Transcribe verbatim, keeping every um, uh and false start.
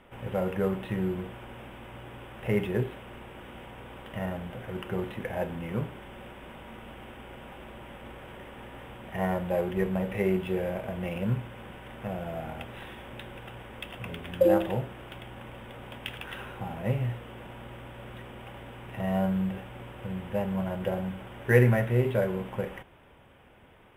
is I would go to Pages, and I would go to Add New, and I would give my page a, a name, uh, example, hi, and then when I'm done creating my page, I will click